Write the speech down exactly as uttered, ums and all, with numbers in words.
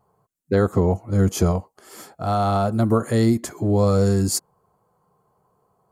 They're cool. They're chill. Uh, number eight was